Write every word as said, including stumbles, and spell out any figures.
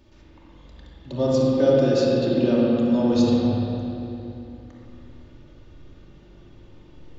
двадцать пятое сентября. Новости.